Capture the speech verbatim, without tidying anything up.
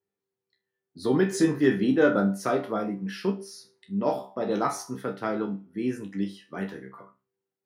Somit sind wir weder beim zeitweiligen Schutz noch bei der Lastenverteilung wesentlich weitergekommen.